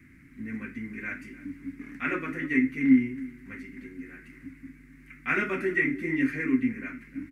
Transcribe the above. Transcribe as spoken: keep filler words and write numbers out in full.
nema dingirati ala bata jankenyi maji dingirati ala bata jankenyi khairu dingirati